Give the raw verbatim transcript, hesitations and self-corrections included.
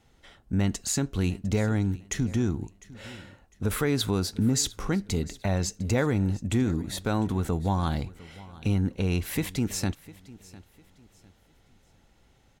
meant simply daring to do. The phrase was misprinted as daring do, spelled with a Y, in a fifteenth century